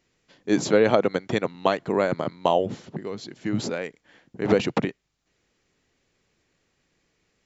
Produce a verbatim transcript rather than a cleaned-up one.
it's very hard to maintain a mic right at my mouth because it feels like maybe I should put it